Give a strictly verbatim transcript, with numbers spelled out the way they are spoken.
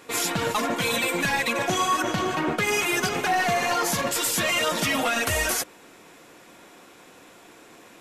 I'm feeling that it would be the best to sail you and